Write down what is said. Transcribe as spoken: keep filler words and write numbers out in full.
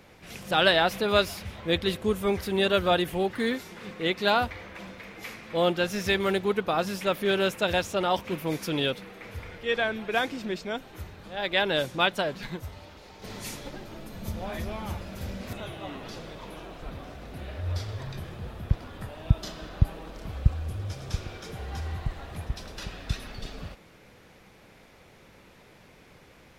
Das allererste, was wirklich gut funktioniert hat, war die Fokü, eh klar. Und das ist eben eine gute Basis dafür, dass der Rest dann auch gut funktioniert. Okay, dann bedanke ich mich, ne? Ja, gerne. Mahlzeit.